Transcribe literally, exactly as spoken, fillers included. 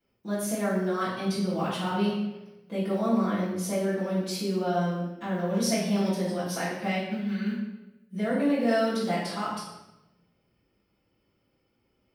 let's say, are not into the watch hobby, they go online, say they're going to, um, I don't know, we'll just say Hamilton's website, okay? Mhm. They're gonna go to that top